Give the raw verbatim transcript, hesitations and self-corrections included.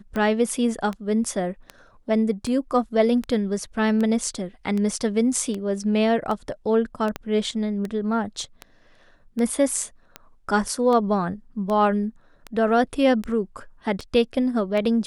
privacies of Windsor when the Duke of Wellington was Prime Minister and Mister Vincy was Mayor of the old corporation in Middlemarch. Missus Casaubon, born Dorothea Brooke, had taken her wedding